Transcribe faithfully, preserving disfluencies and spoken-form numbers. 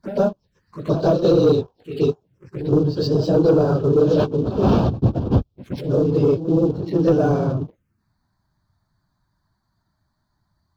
acá, esta tarde que, que estuve presenciando la reunión de la comisión, donde hubo discusión de la